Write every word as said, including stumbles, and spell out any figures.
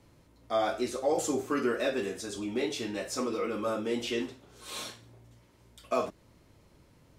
uh, is also further evidence, as we mentioned, that some of the ulama mentioned of